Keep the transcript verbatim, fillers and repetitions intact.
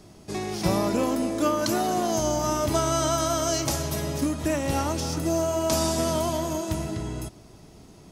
স্মরণ করো আমায়, ছুটে আসবো।